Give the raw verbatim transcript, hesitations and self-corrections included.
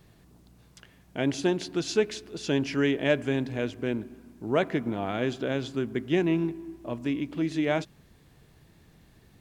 And since the sixth century, Advent has been recognized as the beginning of the ecclesiastical